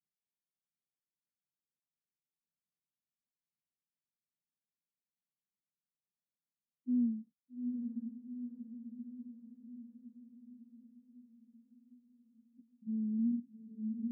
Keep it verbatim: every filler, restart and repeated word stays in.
うん。うーん。